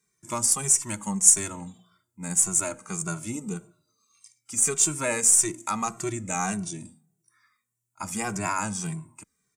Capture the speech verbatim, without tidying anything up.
situações que me aconteceram nessas épocas da vida, que se eu tivesse a maturidade, a viadagem